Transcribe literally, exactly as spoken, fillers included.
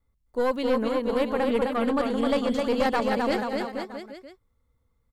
கோவிலில் புகைப்படம் எடுக்க அனுமதி இல்லை என்று தெரியாதா?